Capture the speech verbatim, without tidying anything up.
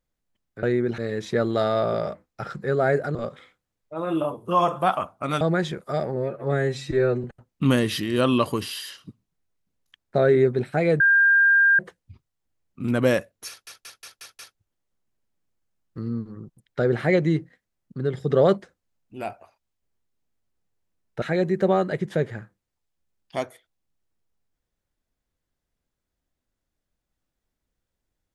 طيب ماشي يلا. اخد يلا عايز انا. انا اللي هختار بقى انا اه اللي... ماشي اه ماشي يلا. ماشي يلا خش. طيب الحاجة دي. نبات. مم. طيب الحاجة دي من الخضروات. لا. طيب الحاجة دي طبعا اكيد فاكهة. فاكهة.